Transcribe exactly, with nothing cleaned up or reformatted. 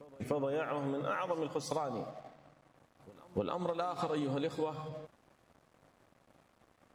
فضياعه من أعظم الخسران. والأمر الآخر أيها الإخوة